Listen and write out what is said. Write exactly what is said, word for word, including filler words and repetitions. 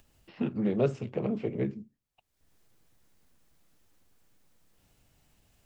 بيمثل كمان في الفيديو.